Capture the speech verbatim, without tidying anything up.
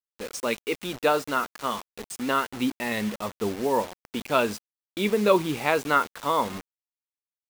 this. Like, if he does not come, it's not the end of the world. Because even though he has not come,